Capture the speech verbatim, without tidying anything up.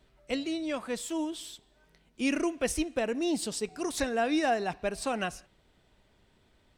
El niño Jesús irrumpe sin permiso, se cruza en la vida de las personas.